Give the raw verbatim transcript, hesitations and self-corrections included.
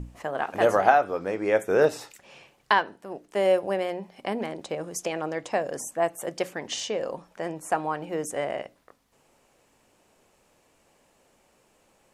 fill it out. I never have, but maybe after this. Um, the, the women and men, too, who stand on their toes, that's a different shoe than someone who's a